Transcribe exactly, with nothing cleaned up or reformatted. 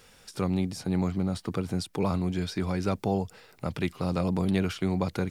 Strom nikdy sa nemôžeme na sto percent spoľahnúť, že si ho aj zapol napríklad, alebo nedošli mu baterky.